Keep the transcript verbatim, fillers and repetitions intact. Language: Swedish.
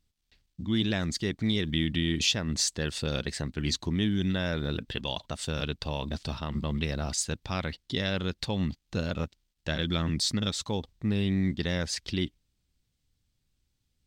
Green Landscaping erbjuder ju tjänster för exempelvis kommuner eller privata företag att ta hand om deras parker, tomter, däribland snöskottning, gräsklipp,